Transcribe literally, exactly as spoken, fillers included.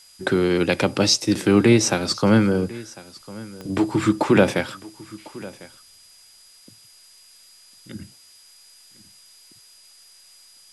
que la capacité de voler, ça reste quand même euh, beaucoup plus cool à faire. Beaucoup plus cool à faire.